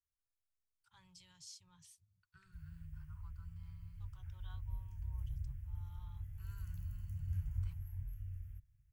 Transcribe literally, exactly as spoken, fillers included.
感じはします。うんうん、なるほどね。とかドラゴンボールとか、うんうんうん、